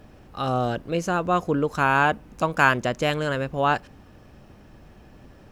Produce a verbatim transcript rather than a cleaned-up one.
เอ่อไม่ทราบว่าคุณลูกค้าต้องการจะแจ้งเรื่องอะไรไหมเพราะว่า